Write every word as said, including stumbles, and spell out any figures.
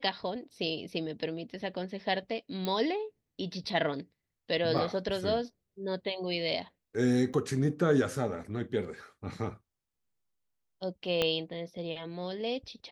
cajón, si, si me permites aconsejarte, mole y chicharrón. Pero los Va, otros sí. dos no tengo idea. Eh, cochinita y asada, no hay pierde. Ajá. Ok, entonces sería mole,